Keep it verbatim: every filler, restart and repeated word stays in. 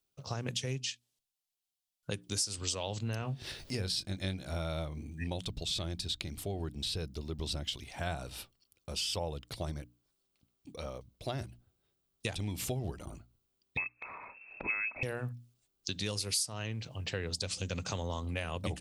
climate change? Like this is resolved now? Yes, and, and um, multiple scientists came forward and said the Liberals actually have a solid climate uh, plan yeah. to move forward on. Here, the deals are signed. Ontario is definitely going to come along now because